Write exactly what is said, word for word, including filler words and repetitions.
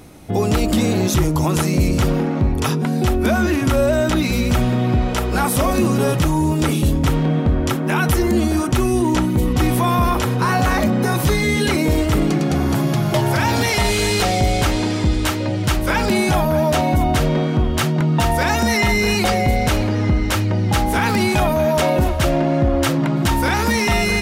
Oniki Shekonzi. Baby, baby, now so you the do me. That thing you do before, I like the feeling. Femi, Femi, oh, Femi, Femi, oh, Femi.